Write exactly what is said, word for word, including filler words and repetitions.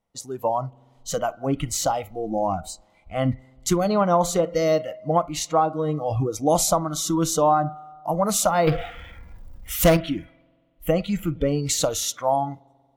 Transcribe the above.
live on so that we can save more lives. And to anyone else out there that might be struggling or who has lost someone to suicide, I want to say thank you. Thank you for being so strong.